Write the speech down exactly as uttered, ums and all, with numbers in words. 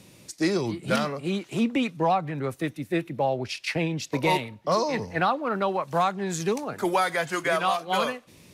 Still, he, down he, he beat Brogdon to a fifty fifty ball, which changed the game. Oh. And, and I want to know what Brogdon is doing. Kawhi got your guy locked up.